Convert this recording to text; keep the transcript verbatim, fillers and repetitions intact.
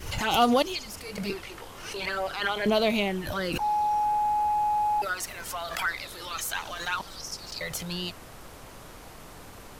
On one hand, it's good to be with people, you know, and on another hand, like, I was gonna fall apart if we lost that one. That one was too dear to me.